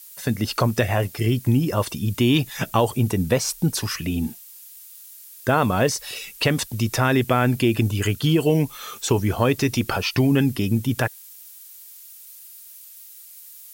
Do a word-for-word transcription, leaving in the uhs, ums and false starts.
Hoffentlich kommt der Herr Grieg nie auf die Idee, auch in den Westen zu fliehen. Damals kämpften die Taliban gegen die Regierung, so wie heute die Pashtunen gegen die